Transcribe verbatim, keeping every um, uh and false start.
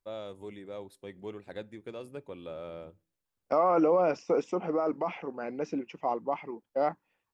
بقى فولي بقى وسبايك بول والحاجات دي وكده قصدك ولا؟ اه اللي هو الص- الصبح بقى البحر مع الناس اللي بتشوفها على البحر وبتاع.